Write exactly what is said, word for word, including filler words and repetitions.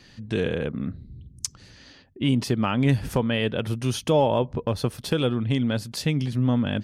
et, øh, en til mange format. Altså du står op, og så fortæller du en hel masse ting, ligesom om, at